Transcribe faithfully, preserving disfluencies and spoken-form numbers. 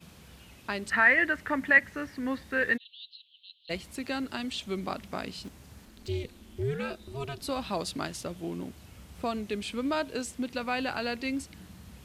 Ein Teil des Komplexes musste in den neunzehnhundertsechzigern einem Schwimmbad weichen. Die Mühle wurde zur Hausmeisterwohnung. Von dem Schwimmbad ist mittlerweile allerdings